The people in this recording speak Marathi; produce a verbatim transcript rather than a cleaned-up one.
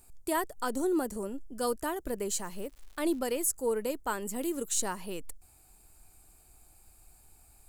त्यात अधूनमधून गवताळ प्रदेश आहेत आणि बरेच कोरडे पानझडी वृक्ष आहेत.